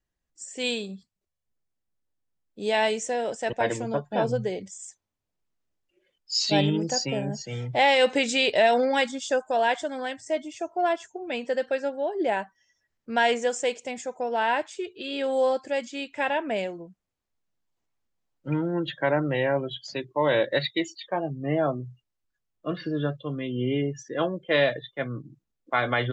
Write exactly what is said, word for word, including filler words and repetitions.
Sim. E aí você se Vale muito apaixona a por causa pena. deles. Vale Sim, muito a sim, pena. sim. É, eu pedi. É, um é de chocolate, eu não lembro se é de chocolate com menta, depois eu vou olhar. Mas eu sei que tem chocolate e o outro é de caramelo. Hum, de caramelo, acho que sei qual é. Acho que esse de caramelo, eu não sei se eu já tomei esse. É um que é, acho que é pa- mais